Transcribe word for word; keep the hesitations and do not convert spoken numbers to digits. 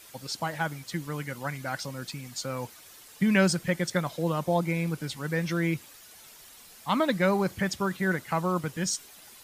despite having two really good running backs on their team. So who knows if Pickett's going to hold up all game with this rib injury. I'm going to go with Pittsburgh here to cover, but this